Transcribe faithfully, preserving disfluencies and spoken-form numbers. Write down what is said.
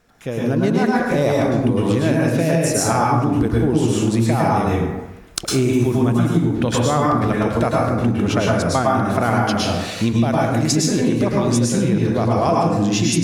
Okay. La mia D N H è appunto originaria da Fez, ha avuto un percorso musicale e formativo piuttosto ampio che l'ha portata appunto in Spagna, in Francia, in parte anche negli Stati Uniti, proprio negli Stati Uniti ha trovato altri musicisti